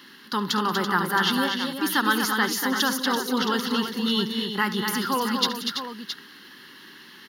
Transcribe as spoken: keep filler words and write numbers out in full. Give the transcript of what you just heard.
tom, čo nové tam zažije, by sa mali stať súčasťou už lesných dní, radí psychologička